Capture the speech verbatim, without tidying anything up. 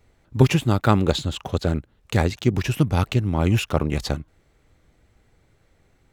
بہٕ چھس ناکام گژھنس کھوژان کیازِ کہ بہٕ چھس نہٕ باقین مایوس کرُن یژھان۔